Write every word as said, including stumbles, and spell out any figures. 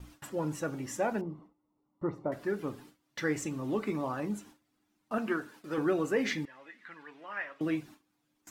one seventy-seven perspective of tracing the looking lines, under the realization now that you can reliably